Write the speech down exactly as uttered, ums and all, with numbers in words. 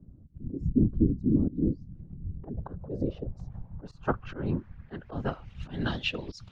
This includes mergers and acquisitions, restructuring, and other financials